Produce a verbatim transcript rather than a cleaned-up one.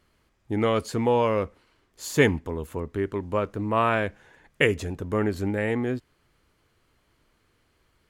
You know, it's more simple for people, but my agent, Bernie's name is